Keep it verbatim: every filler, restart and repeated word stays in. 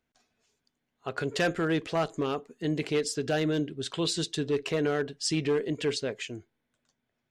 A contemporary plat map indicates the diamond was closest to the Kennard-Cedar intersection.